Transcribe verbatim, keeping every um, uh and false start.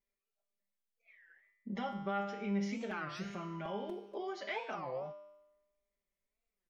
Dat bart yn 'e sitewaasje fan no oars ek al.